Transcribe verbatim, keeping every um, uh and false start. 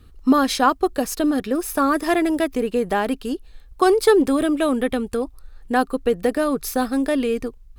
మా షాపు కస్టమర్లు సాధారణంగా తిరిగే దారికి కొంచెం దూరంలో ఉండటంతో నాకు పెద్దగా ఉత్సాహంగా లేదు.